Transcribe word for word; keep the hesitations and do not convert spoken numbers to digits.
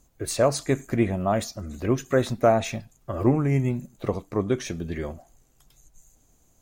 It selskip krige neist in bedriuwspresentaasje in rûnlieding troch it produksjebedriuw.